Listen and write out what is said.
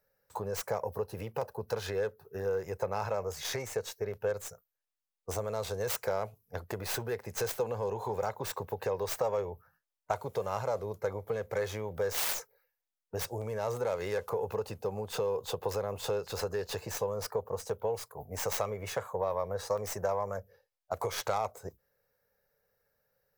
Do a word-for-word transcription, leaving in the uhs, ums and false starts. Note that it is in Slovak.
Dneska oproti výpadku tržieb je, je tá náhrada asi šesťdesiatštyri percent. To znamená, že dneska, ako keby subjekty cestovného ruchu v Rakúsku, pokiaľ dostávajú takúto náhradu, tak úplne prežijú bez, bez újmy na zdraví, ako oproti tomu, čo, čo pozerám, čo, čo sa deje Čechy, Slovensko, proste Poľsku. My sa sami vyšachovávame, sami si dávame ako štát